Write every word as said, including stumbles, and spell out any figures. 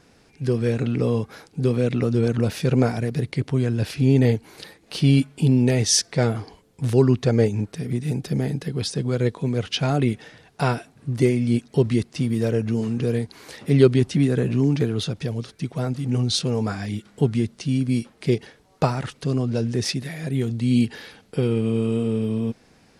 doverlo, doverlo, doverlo affermare, perché poi alla fine chi innesca volutamente, evidentemente, queste guerre commerciali ha degli obiettivi da raggiungere, e gli obiettivi da raggiungere, lo sappiamo tutti quanti, non sono mai obiettivi che partono dal desiderio di eh,